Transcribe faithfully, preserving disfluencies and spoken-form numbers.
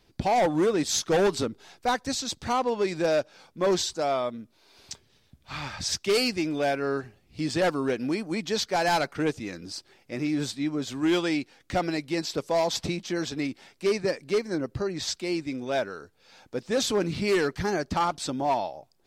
Paul really scolds him. In fact, this is probably the most um, scathing letter he's ever written. We we just got out of Corinthians, and he was he was really coming against the false teachers, and he gave that gave them a pretty scathing letter. But this one here kind of tops them all.